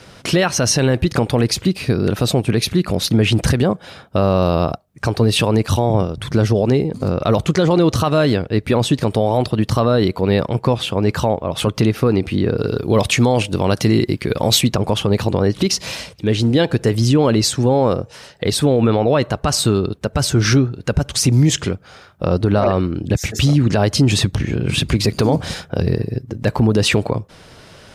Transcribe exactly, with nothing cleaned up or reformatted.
clair, c'est assez limpide quand on l'explique. De la façon dont tu l'expliques, on s'imagine très bien. Euh, quand on est sur un écran euh, toute la journée, euh, alors toute la journée au travail, et puis ensuite quand on rentre du travail et qu'on est encore sur un écran, alors sur le téléphone, et puis euh, ou alors tu manges devant la télé et que ensuite encore sur un écran devant Netflix, t'imagines bien que ta vision elle est souvent, euh, elle est souvent au même endroit et t'as pas ce, t'as pas ce jeu, t'as pas tous ces muscles euh, de la, ouais, de la pupille ou de la rétine, je sais plus, je sais plus exactement, euh, d'accommodation quoi.